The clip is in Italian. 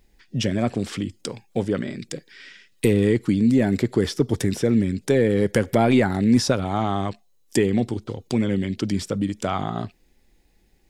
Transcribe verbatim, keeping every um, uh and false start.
genera conflitto, ovviamente. E quindi anche questo potenzialmente per vari anni sarà, temo purtroppo, un elemento di instabilità